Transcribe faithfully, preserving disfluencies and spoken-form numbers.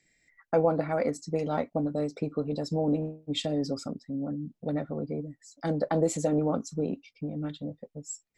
I wonder how it is to be like one of those people who does morning shows or something when whenever we do this. And and this is only once a week. Can you imagine if it was